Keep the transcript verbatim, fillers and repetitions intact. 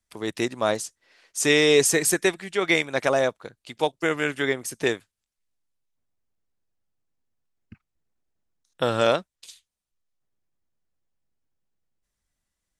Aproveitei demais. Você você- você teve que videogame naquela época? Que, qual foi o primeiro videogame que você teve? Aham.